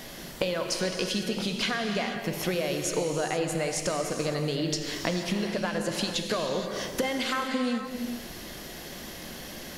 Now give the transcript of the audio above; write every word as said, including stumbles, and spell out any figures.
in Oxford, if you think you can get the three A's or the A's and A stars that we're going to need, and you can look at that as a future goal, then how can you